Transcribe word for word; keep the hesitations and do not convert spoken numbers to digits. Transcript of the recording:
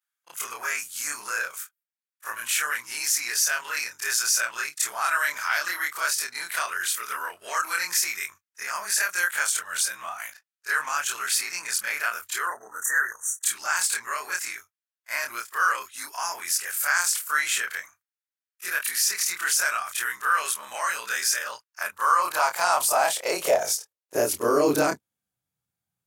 for the way you live. From ensuring easy assembly and disassembly to honoring highly requested new colors for their award-winning seating, they always have their customers in mind. Their modular seating is made out of durable materials to last and grow with you. And with Burrow, you always get fast, free shipping. Get up to sixty percent off during Burrow's Memorial Day sale at burrow dot com slash A cast. That's burrow dot com.